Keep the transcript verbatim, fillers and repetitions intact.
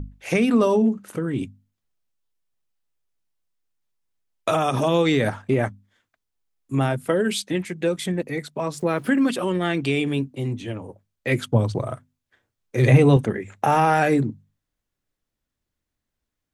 Halo three. Uh, oh yeah, yeah. My first introduction to Xbox Live, pretty much online gaming in general. Xbox Live. Uh, Halo three. I